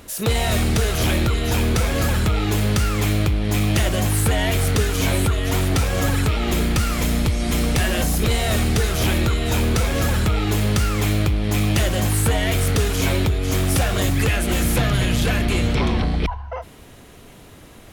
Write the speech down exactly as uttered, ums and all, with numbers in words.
Смех бывший, этот секс бывший, это смех бывший, этот секс бывший, самый грязный, самый жаркий.